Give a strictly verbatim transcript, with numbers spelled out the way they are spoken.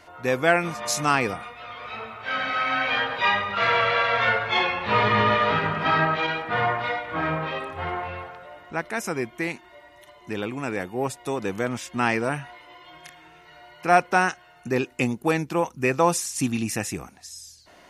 de Vern Snyder. La casa de té de la luna de agosto de Vern Snyder trata del encuentro de dos civilizaciones.